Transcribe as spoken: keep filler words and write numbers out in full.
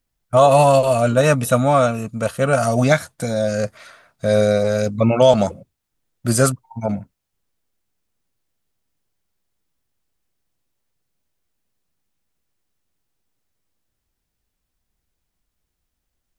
اه اه آه، اللي هي بيسموها باخرة او يخت، آه آه بانوراما. بزاز بانوراما.